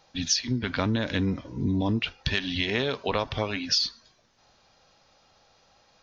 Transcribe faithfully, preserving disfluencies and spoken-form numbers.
Medizin begann er in Montpellier oder Paris.